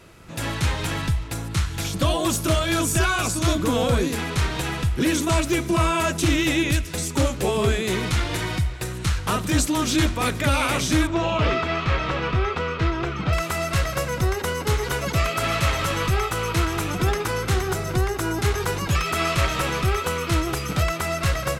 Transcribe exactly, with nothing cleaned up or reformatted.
Что устроился слугой, лишь дважды платит скупой, а ты служи пока живой.